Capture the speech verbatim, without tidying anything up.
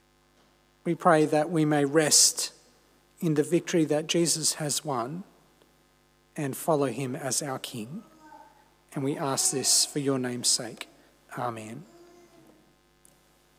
We pray that we may rest in the victory that Jesus has won and follow him as our King. And we ask this for your name's sake. Amen.